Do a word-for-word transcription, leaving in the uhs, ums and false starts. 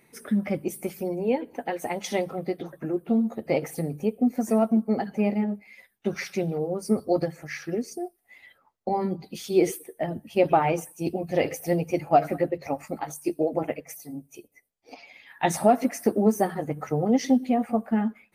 Muskelkrankheit ist definiert als Einschränkung der Durchblutung der Extremitäten versorgenden Arterien durch Stenosen oder Verschlüssen. Und hier ist, äh, hierbei ist die untere Extremität häufiger betroffen als die obere Extremität. Als häufigste Ursache der chronischen P A V K